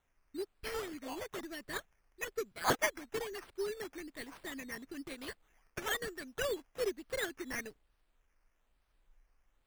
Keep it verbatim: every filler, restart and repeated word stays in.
ముప్పై ఐదేళ్ల తరువాత నాకు బాగా దగ్గరైన స్కూల్ మేట్లను కలుస్తానని అనుకుంటేనే ఆనందంతో ఉక్కిరి బిక్కిరి అవుతున్నాను.